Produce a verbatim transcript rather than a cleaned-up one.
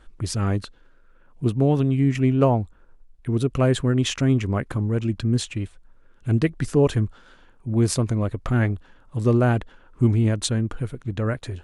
besides, was more than usually long. It was a place where any stranger might come readily to mischief, and Dick bethought him, with something like a pang, of the lad whom he had so imperfectly directed.